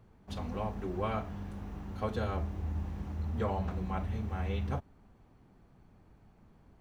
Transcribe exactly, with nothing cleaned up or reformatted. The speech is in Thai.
สองรอบดูว่าเขาจะยอมอนุมัติให้ไหมถ้า